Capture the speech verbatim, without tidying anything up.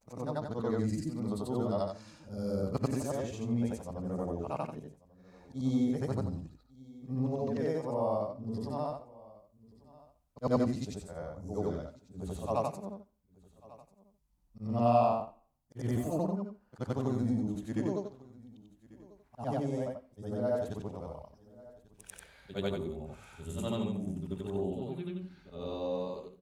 программа, которая действительно заслужена потрясающим имеется на мировой шаре. И этого не будет. Но для этого нужна политическая воля государства на реформы, которые ведут вперед, а не заявляются по-другому. Дякуємо. За нами був Дмитро Логвин,